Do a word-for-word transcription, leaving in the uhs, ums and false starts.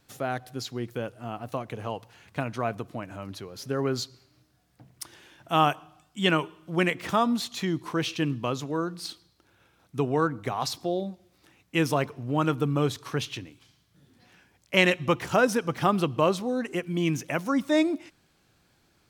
fact this week that uh, I thought could help kind of drive the point home to us. There was, uh, you know, when it comes to Christian buzzwords, the word gospel is like one of the most Christian-y. And it because it becomes a buzzword, it means everything.